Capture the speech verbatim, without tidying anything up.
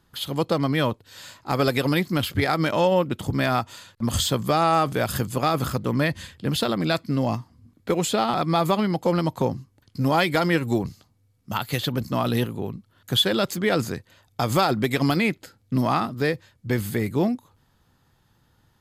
השכבות העממיות, אבל הגרמנית משפיעה מאוד בתחומי המחשבה והחברה וכדומה. למשל המילה תנועה, פירושה מעבר ממקום למקום. תנועה היא גם ארגון. מה הקשר בין תנועה לארגון? קשה להצביע על זה. אבל בגרמנית תנועה זה בווגונג,